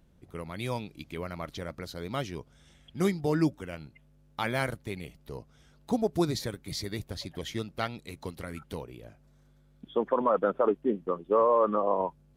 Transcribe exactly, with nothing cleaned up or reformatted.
Cromañón y que van a marchar a Plaza de Mayo, no involucran al arte en esto. ¿Cómo puede ser que se dé esta situación tan eh, contradictoria? Son formas de pensar distintos. Yo no,